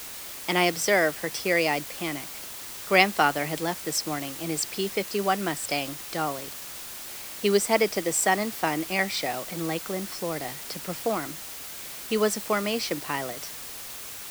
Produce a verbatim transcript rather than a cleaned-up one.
and I observe her teary-eyed panic. Grandfather had left this morning in his P fifty-one Mustang, Dolly. He was headed to the Sun and Fun Air Show in Lakeland, Florida, to perform. He was a formation pilot.